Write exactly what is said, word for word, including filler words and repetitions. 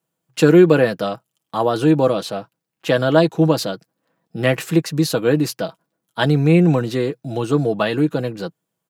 पिक्चरूय बरें येता, आवाजूय बरो आसा, चॅनलांय खूब आसात, नॅटफ्लिक्सबी सगळें दिसता, आनी मेन म्हणजे म्हजो मोबायलूय कनॅक्ट जाता.